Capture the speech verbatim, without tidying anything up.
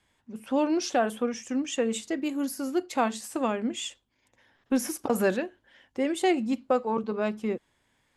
Sormuşlar, soruşturmuşlar işte bir hırsızlık çarşısı varmış. Hırsız pazarı. Demişler ki git bak orada belki